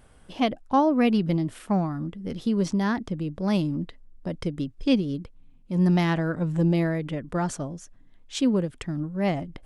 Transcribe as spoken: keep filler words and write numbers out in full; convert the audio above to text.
had already been informed that he was not to be blamed, but to be pitied, in the matter of the marriage at Brussels, she would have turned red.